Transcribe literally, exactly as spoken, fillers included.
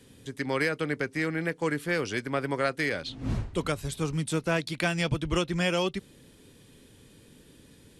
Η τιμωρία των υπετίων είναι κορυφαίο ζήτημα δημοκρατίας. Το καθεστώς Μητσοτάκη κάνει από την πρώτη μέρα ό,τι